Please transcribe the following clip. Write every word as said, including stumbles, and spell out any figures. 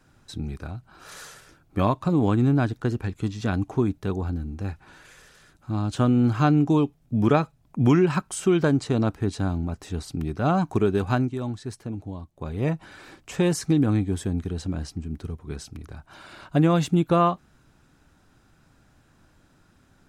있습니다. 명확한 원인은 아직까지 밝혀지지 않고 있다고 하는데 아, 전 한국 물학, 물학술단체연합 회장 맡으셨습니다. 고려대 환경시스템공학과의 최승일 명예교수 연결해서 말씀 좀 들어보겠습니다. 안녕하십니까?